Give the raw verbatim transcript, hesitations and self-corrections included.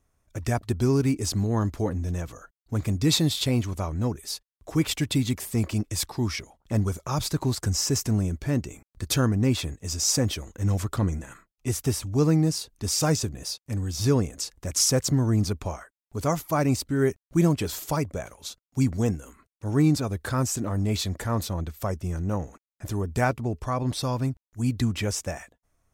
Adaptability is more important than ever. When conditions change without notice, quick strategic thinking is crucial. And with obstacles consistently impending, determination is essential in overcoming them. It's this willingness, decisiveness, and resilience that sets Marines apart. With our fighting spirit, we don't just fight battles, we win them. Marines are the constant our nation counts on to fight the unknown. And through adaptable problem solving, we do just that.